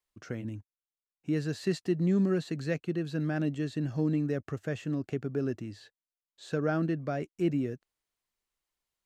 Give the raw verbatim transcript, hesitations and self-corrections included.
training. He has assisted numerous executives and managers in honing their professional capabilities. Surrounded by idiots